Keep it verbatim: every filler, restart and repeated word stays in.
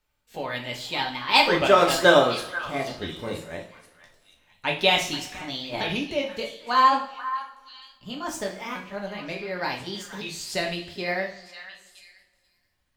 for in this show. Now, everybody. Well, Jon Snow's cat's pretty clean, right? I guess he's clean, yeah. But he did, did. Well, he must have. I'm trying to think. Maybe you're right. He's he's semi-pure.